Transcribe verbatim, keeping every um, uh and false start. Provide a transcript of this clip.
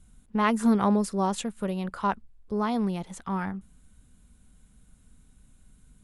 Magdalene almost lost her footing and caught blindly at his arm.